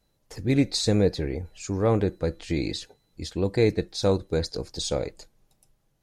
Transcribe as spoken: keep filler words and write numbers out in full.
The village cemetery, surrounded by trees, is located southwest of the site.